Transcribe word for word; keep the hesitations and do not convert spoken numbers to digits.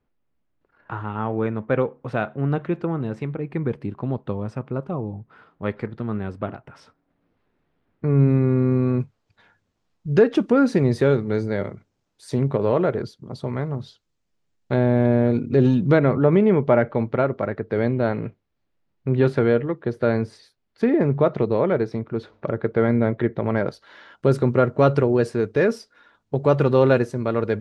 Ah, bueno, pero, o sea, ¿una criptomoneda siempre hay que invertir como toda esa plata o, o hay criptomonedas baratas? Mm, de hecho, puedes iniciar desde cinco dólares, más o menos. Eh, el- bueno, lo mínimo para comprar, para que te vendan, yo sé verlo, que está en, s- sí, en cuatro dólares incluso, para que te vendan criptomonedas. Puedes comprar cuatro U S D Ts o cuatro dólares en valor de